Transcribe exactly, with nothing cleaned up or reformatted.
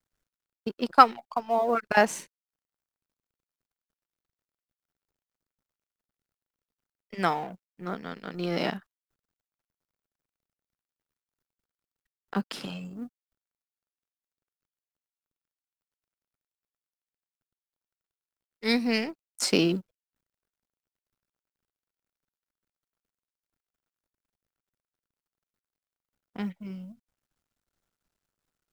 ¿Y y cómo cómo abordas? No, no, no, no, ni idea. Okey. Ujú, sí. Ujú.